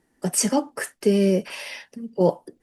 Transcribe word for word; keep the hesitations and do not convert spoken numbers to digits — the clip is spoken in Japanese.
が違くて、なんか